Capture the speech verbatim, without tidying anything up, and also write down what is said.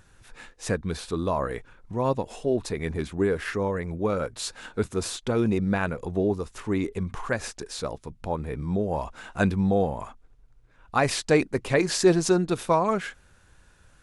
said Mister Lorry, rather halting in his reassuring words, as the stony manner of all the three impressed itself upon him more and more. "I state the case, citizen Defarge?"